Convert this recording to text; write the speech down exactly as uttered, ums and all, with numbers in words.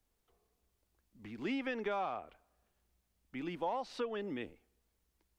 Believe in God. Believe also in me.